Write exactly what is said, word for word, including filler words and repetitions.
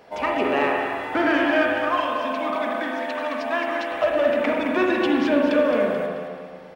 Tell you that. Hey, after all, since we're going to be such close neighbors, I'd like to come and visit you sometime.